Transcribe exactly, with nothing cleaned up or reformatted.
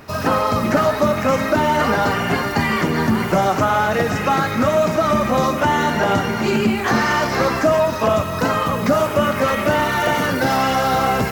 Copacabana, the hottest spot north of Havana. At the Copa, Copacabana.